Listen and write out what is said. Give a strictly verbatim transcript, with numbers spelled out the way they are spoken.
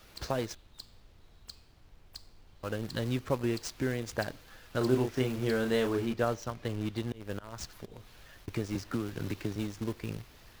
place. And, and you've probably experienced that, a little thing here and there where he does something you didn't even ask for, because he's good and because he's looking